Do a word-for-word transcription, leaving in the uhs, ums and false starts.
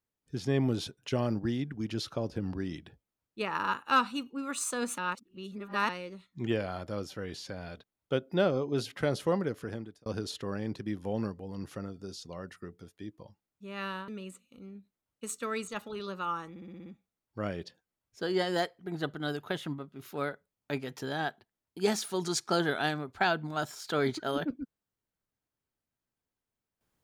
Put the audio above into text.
His name was John Reed. We just called him Reed. Yeah. Oh, he, we were so sad. He would have died. Yeah, that was very sad. But no, it was transformative for him to tell his story and to be vulnerable in front of this large group of people. Yeah, amazing. His stories definitely live on. Right. So yeah, that brings up another question. But before I get to that, yes, full disclosure, I am a proud moth storyteller.